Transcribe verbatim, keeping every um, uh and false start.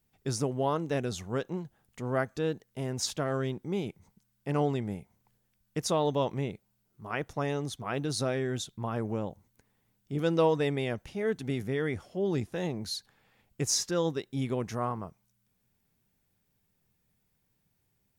is the one that is written, directed, and starring me, and only me. It's all about me, my plans, my desires, my will. Even though they may appear to be very holy things, it's still the ego drama.